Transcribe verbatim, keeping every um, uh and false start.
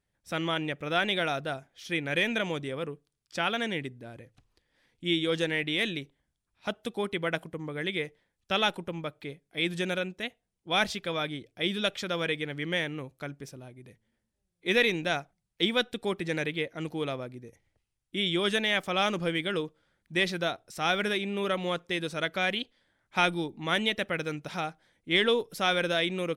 ಸನ್ಮಾನ್ಯ ಪ್ರಧಾನಿಗಳಾದ ಶ್ರೀ ನರೇಂದ್ರ ಮೋದಿಯವರು ಚಾಲನೆ ನೀಡಿದ್ದಾರೆ. ಈ ಯೋಜನೆಯಡಿಯಲ್ಲಿ ಹತ್ತು ಕೋಟಿ ಬಡ ಕುಟುಂಬಗಳಿಗೆ ತಲಾ ಕುಟುಂಬಕ್ಕೆ ಐದು ಜನರಂತೆ ವಾರ್ಷಿಕವಾಗಿ ಐದು ಲಕ್ಷದವರೆಗಿನ ವಿಮೆಯನ್ನು ಕಲ್ಪಿಸಲಾಗಿದೆ. ಇದರಿಂದ ಐವತ್ತು ಕೋಟಿ ಜನರಿಗೆ ಅನುಕೂಲವಾಗಿದೆ. ಈ ಯೋಜನೆಯ ಫಲಾನುಭವಿಗಳು ದೇಶದ ಸಾವಿರದ ಇನ್ನೂರ ಮೂವತ್ತೈದು ಸರಕಾರಿ ಹಾಗೂ ಮಾನ್ಯತೆ ಪಡೆದಂತಹ ಏಳು ಸಾವಿರದ ಐನೂರು